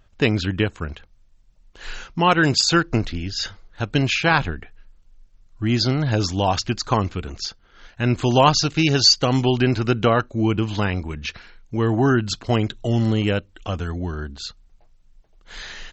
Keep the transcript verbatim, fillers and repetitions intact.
things are different. Modern certainties have been shattered. Reason has lost its confidence, and philosophy has stumbled into the dark wood of language, where words point only at other words.